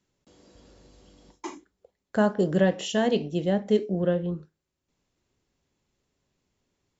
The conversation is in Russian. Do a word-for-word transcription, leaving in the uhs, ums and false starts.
как играть в шарик девятый уровень